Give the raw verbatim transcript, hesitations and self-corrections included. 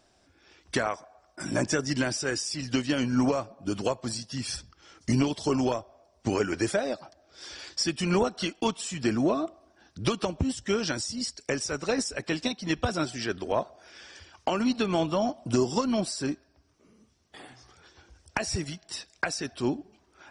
Car l'interdit de l'inceste, s'il devient une loi de droit positif, une autre loi pourrait le défaire. C'est une loi qui est au-dessus des lois, d'autant plus que, j'insiste, elle s'adresse à quelqu'un qui n'est pas un sujet de droit, en lui demandant de renoncer assez vite, assez tôt,